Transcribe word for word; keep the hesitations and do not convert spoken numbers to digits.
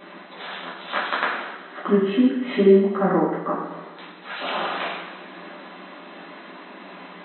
Включи фильм «Коробка».